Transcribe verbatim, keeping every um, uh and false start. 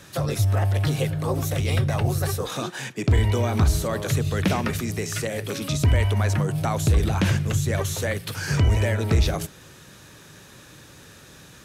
Só Luiz Prata que repousa e ainda usa sorrir. Me perdoa, é má sorte, eu ser portal, me fiz deserto. Hoje desperto, mais mortal, sei lá, não sei ao certo. O eterno déjà vu.